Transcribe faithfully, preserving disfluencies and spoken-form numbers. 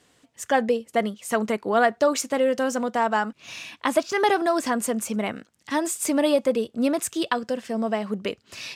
skladby z daných soundtracků, ale to už se tady do toho zamotávám. A začneme rovnou s Hansem Zimmerem. Hans Zimmer je tedy německý autor filmové hudby.